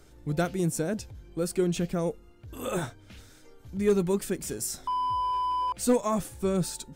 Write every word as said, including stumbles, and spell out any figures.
With that being said, let's go and check out ugh, the other bug fixes. So our first